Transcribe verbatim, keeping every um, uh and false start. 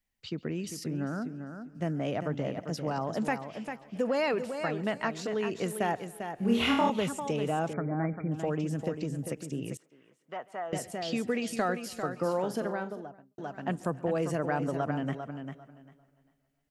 puberty, puberty sooner, sooner than they ever did ever as did well. As in, well. Fact, in fact, the way I would frame it actually, actually is, that is that we have all this data from the nineteen forties and fifties and sixties that says, that says puberty, puberty starts, starts for girls at around eleven, eleven and for boys, and for at around eleven and a half.